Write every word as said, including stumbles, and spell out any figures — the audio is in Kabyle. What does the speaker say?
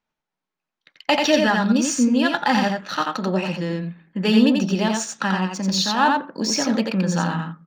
Akka daɣen i s-nniɣ ahat txaqeḍ weḥd-m, daymi i d-gliɣ s tqerɛet n ccrab, usiɣ-d ad kem-ẓreɣ.